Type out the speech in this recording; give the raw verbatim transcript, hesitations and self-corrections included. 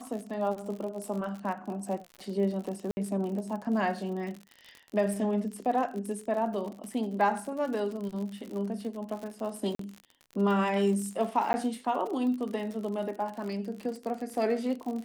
esse negócio do professor marcar com sete dias de antecedência é muita sacanagem, né? Deve ser muito desespera- desesperador. Assim, graças a Deus eu não ti- nunca tive um professor assim. Mas eu fa- a gente fala muito dentro do meu departamento que os professores de, com-